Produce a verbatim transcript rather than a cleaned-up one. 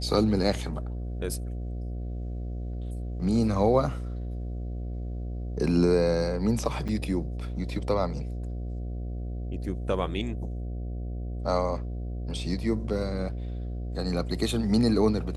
سؤال من الاخر بقى. اسأل. مين هو ال- مين صاحب يوتيوب؟ يوتيوب تبع مين؟ يوتيوب تبع مين؟ اه مش يوتيوب، آه، يعني الابلكيشن، مين الاونر